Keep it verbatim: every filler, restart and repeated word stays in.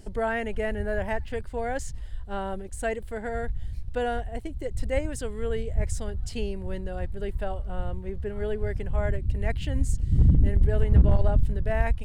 O'Brien, again, another hat trick for us. Um, excited for her. But uh, I think that today was a really excellent team win, though. I really felt um, we've been really working hard at connections and building the ball up from the back.